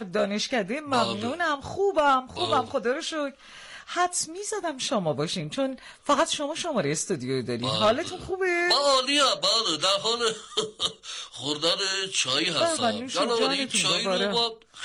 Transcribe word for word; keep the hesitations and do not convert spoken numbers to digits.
دانشکده ممنونم. خوبم خوبم خدا رو شکر. حدس میزدم شما باشین چون فقط شما شماره استودیو دارین. حالتون خوبه؟ با عالیه. بله در حال خوردن چای هستم. جناب این چای رو با